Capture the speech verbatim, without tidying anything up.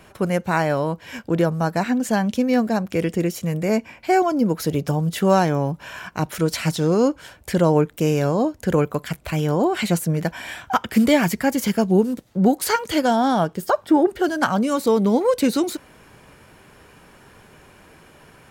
보내봐요. 우리 엄마가 항상 김희영과 함께를 들으시는데 혜영 언니 목소리 너무 좋아요. 앞으로 자주 들어올게요. 들어올 것 같아요. 하셨습니다. 아 근데 아직까지 제가 몸, 목 상태가 썩 좋은 편은 아니어서 너무 죄송스러워요.